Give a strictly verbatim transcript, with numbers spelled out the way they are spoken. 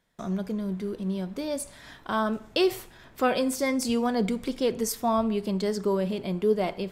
I'm not going to do any of this. Um, if, for instance, you want to duplicate this form, you can just go ahead and do that. If